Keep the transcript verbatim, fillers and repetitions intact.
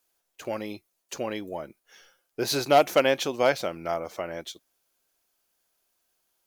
twenty twenty-one. This is not financial advice. I'm not a financial